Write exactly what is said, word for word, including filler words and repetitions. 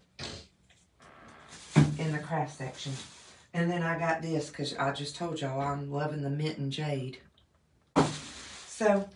in the craft section. And then I got this because I just told y'all I'm loving the mint and jade. So